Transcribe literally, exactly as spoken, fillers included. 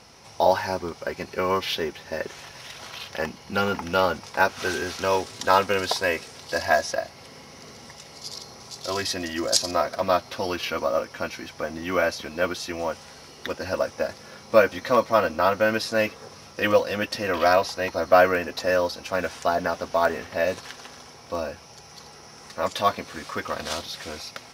all have a, like an arrow-shaped head, and none, none, there's no non-venomous snake that has that. At least in the U S I'm not, I'm not totally sure about other countries, but in the U S you'll never see one with a head like that. But if you come upon a non-venomous snake, they will imitate a rattlesnake by vibrating the tails and trying to flatten out the body and head. But I'm talking pretty quick right now just because